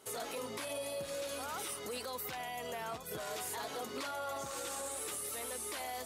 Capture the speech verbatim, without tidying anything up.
Sucking dick, we gon' find out. Plus out the blow, spin the past.